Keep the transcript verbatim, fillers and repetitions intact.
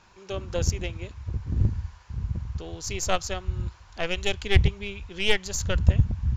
तो हम दस ही देंगे। तो उसी हिसाब से हम एवेंजर की रेटिंग भी रीएडजस्ट करते हैं।